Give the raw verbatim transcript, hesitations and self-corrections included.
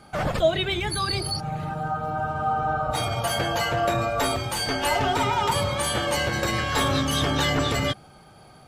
Sorry भैया sorry.